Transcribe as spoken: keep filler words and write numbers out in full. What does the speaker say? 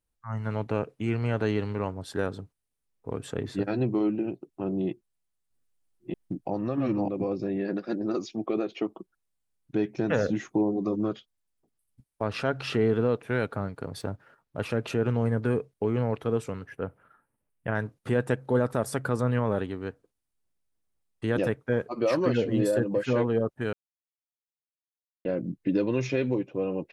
Aynen, o da yirmi ya da yirmi bir olması lazım gol sayısı. Yani böyle hani anlamıyorum da bazen yani hani nasıl bu kadar çok beklentisi Evet. düşük olan adamlar. Başakşehir'de atıyor ya kanka mesela. Başakşehir'in oynadığı oyun ortada sonuçta. Yani Piatek gol atarsa kazanıyorlar gibi. Ya Piatek de abi ama çıkıyor, şimdi yani inisiyatif Başak alıyor, atıyor. yani bir de bunun şey boyutu var ama